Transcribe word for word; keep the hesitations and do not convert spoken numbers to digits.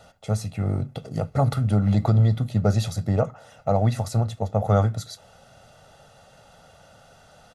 Tu vois, c'est que t- il y a plein de trucs de l'économie et tout qui est basé sur ces pays-là. Alors oui, forcément, tu penses pas à première vue parce que